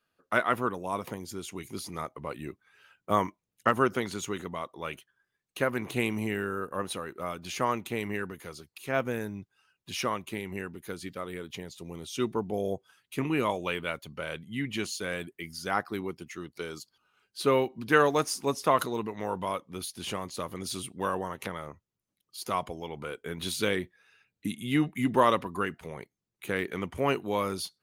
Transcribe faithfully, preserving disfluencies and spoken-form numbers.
I, I've heard a lot of things this week. This is not about you. Um, I've heard things this week about like Kevin came here, or I'm sorry, uh, Deshaun came here because of Kevin. Deshaun came here because he thought he had a chance to win a Super Bowl. Can we all lay that to bed? You just said exactly what the truth is. So, Daryl, let's let's talk a little bit more about this Deshaun stuff, and this is where I want to kind of stop a little bit and just say, you you brought up a great point, okay? And the point was